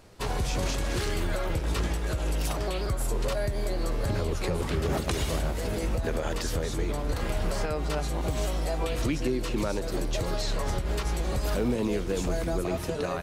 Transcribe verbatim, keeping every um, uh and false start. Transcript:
I will calibrate what happens if I have to. Never had to fight me. If we gave humanity the choice, how many of them would be willing to die?